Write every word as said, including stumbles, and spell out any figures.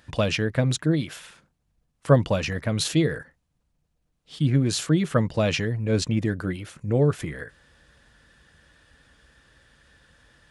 pleasure comes grief. From pleasure comes fear. He who is free from pleasure knows neither grief nor fear.